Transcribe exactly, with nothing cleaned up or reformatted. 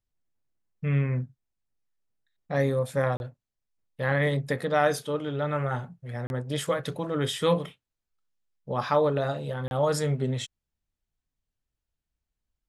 امم. ايوه فعلا. يعني انت كده عايز تقول لي ان انا ما يعني ما اديش وقت كله للشغل، واحاول أ- يعني اوازن بين الش-